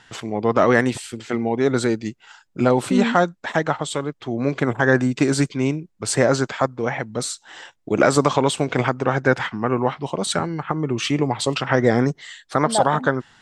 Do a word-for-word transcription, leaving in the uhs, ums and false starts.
في الموضوع ده، او يعني في في المواضيع اللي زي دي. لو في مم. حد حاجه حصلت وممكن الحاجه دي تاذي اتنين، بس هي اذت حد واحد بس، والاذى ده خلاص ممكن الحد الواحد ده يتحمله لوحده، خلاص يا عم حمل وشيل وما حصلش حاجه يعني. فانا بصراحه لا. كانت